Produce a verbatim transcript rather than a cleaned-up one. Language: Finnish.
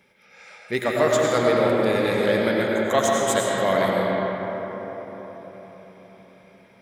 Vika kaksikymmentä minuuttia, niin ei mennä kuin kaksikymmentä sekkaa, niin